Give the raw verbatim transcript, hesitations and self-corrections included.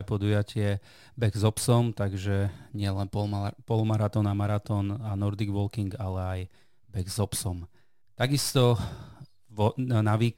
podujatie beh s obsom, takže nie len polmaratón a maratón a Nordic walking, ale aj beh s obsom. Takisto vo, na,